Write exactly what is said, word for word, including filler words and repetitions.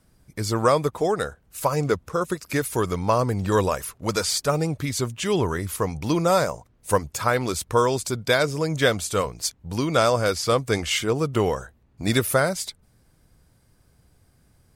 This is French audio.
is around the corner. Find the perfect gift for the mom in your life with a stunning piece of jewelry from Blue Nile. From timeless pearls to dazzling gemstones, Blue Nile has something she'll adore. Need it fast?